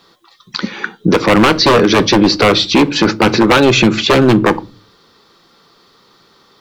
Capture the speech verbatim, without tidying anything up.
Deformacje rzeczywistości przy wpatrywaniu się w ciemnym pokoju